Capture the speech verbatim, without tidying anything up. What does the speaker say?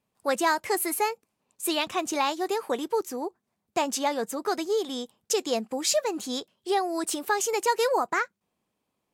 我叫特四三，虽然看起来有点火力不足，但只要有足够的毅力，这点不是问题。任务请放心的交给我吧。